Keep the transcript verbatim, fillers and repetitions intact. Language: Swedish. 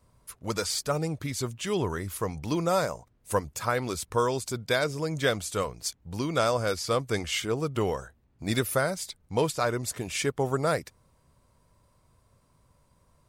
with a stunning piece of jewelry from Blue Nile. From timeless pearls to dazzling gemstones, Blue Nile has something she'll adore. Need it fast? Most items can ship overnight.